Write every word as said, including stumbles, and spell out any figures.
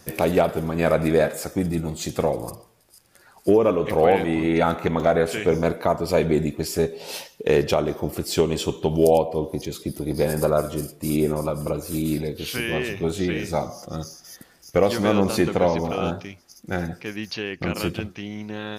tagliato in maniera diversa, quindi non si trova. Ora lo e trovi anche magari al sì. supermercato, sai, vedi queste eh, già le confezioni sottovuoto che c'è scritto che viene dall'Argentina o dal Brasile, queste sì, cose così, sì. esatto. Eh. Però se no non si trova. Eh. Eh. Che dice carne argentina,